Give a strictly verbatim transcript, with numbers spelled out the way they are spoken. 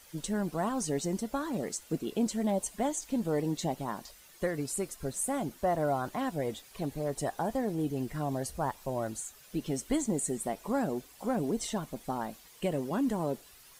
You turn browsers into buyers with the Internet's best converting checkout. thirty-six percent better on average compared to other leading commerce platforms. Because businesses that grow, grow with Shopify. Get a one dollar